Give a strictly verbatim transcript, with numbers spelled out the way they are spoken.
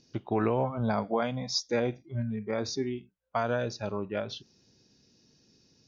matriculó en la Wayne State University para desarrollar su